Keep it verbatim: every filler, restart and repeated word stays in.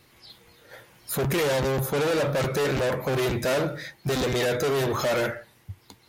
Fue creado fuera de la parte nororiental del emirato de Bujará.